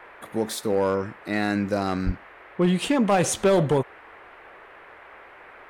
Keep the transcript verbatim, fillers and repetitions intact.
bookstore, and um, well, you can't buy spell book.